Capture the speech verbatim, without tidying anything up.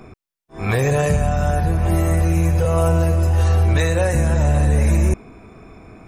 मेरा यार मेरी दौलत मेरा यार